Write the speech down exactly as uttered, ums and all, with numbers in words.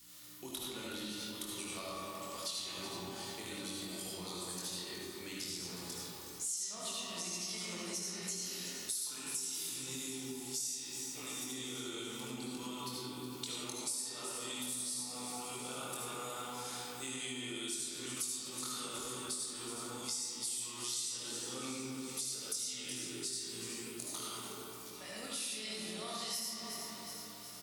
Autre que la musique, autre genre particulièrement, et la musique qu'on propose en fait, qui est médicée en fait. Sinon, tu peux nous expliquer comment est ce collectif? Ce collectif, on est au lycée, on est le nombre de potes qui ont commencé à faire tout ensemble, et c'est le collectif donc parce que le lycée sur le lycée d'album, petit à petit, c'est devenu concret. Manu, tu es une